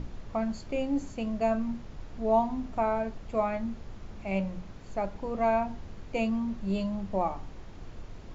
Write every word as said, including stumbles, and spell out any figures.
Constance Singam, Wong Kah Chun and Sakura Teng Ying Hua.